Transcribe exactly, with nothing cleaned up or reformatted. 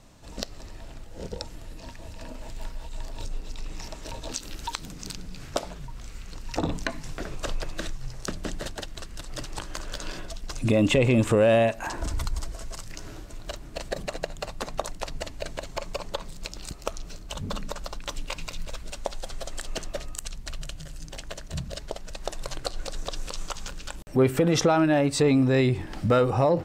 Again, checking for air. We've finished laminating the boat hull.